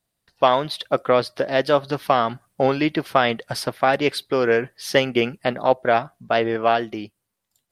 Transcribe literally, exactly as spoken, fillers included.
bounced across the edge of the farm only to find a safari explorer singing an opera by Vivaldi.